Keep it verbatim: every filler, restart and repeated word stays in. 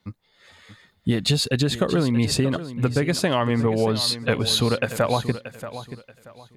Yeah, it just it just yeah, got just, really messy. And really the messy. biggest thing I remember was it was sort of it felt like it. It felt like it. It felt like